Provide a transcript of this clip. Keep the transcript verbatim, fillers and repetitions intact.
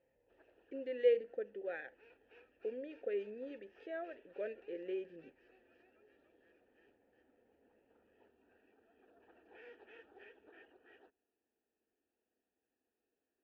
inde leydi Côte d'Ivoire ummi koye ñiiɓe kewɗe gonɗe e leydi ndi